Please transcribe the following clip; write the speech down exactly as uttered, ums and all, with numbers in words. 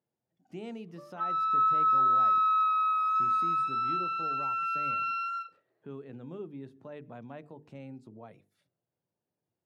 Danny decides to take a wife. He sees the beautiful Roxanne, who in the movie is played by Michael Caine's wife.